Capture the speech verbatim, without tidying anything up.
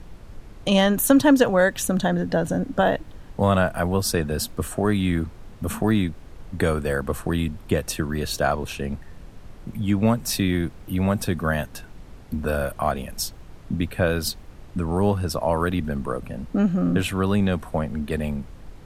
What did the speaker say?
And sometimes it works, sometimes it doesn't. But well, and I, I will say this, before you before you go there, before you get to reestablishing, you want to you want to grant the audience, because the rule has already been broken. Mm-hmm. There's really no point in getting